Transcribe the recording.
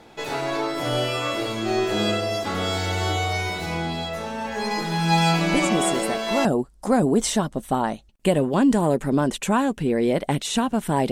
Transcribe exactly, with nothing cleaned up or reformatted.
Businesses that grow, grow with Shopify. Get a one dollar per month trial period at Shopify.